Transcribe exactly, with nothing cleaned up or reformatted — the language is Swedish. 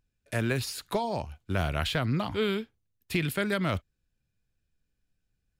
eller ska lära känna. Mm. Tillfälliga möten